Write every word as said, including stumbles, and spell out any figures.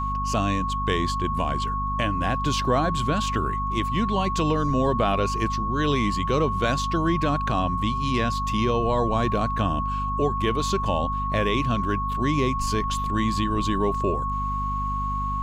science-based advisor. And that describes Vestory. If you'd like to learn more about us, it's really easy. Go to vestory dot com, V E S T O R Y dot com, or give us a call at eight hundred, three eight six, three zero zero four.